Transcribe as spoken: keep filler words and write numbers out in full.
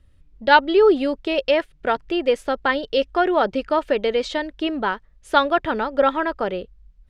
WUKF. ପ୍ରତି ଦେଶ ପାଇଁ ଏକରୁ ଅଧିକ ଫେଡେରେସନ୍ କିମ୍ବା ସଙ୍ଗଠନ ଗ୍ରହଣ କରେ ।